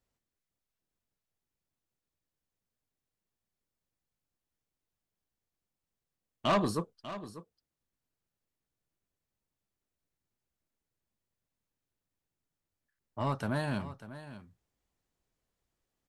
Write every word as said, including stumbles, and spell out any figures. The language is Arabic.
اه بالظبط، اه بالظبط. اه تمام. اه تمام.